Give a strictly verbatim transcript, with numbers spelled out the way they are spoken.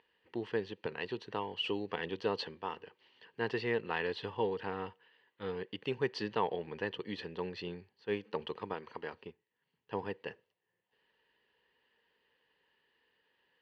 部分是本来就知道书，本来就知道成霸的。那这些来了之后，他呃一定会知道、哦、我们在做育成中心，所以动作较慢较不要紧，他们会等。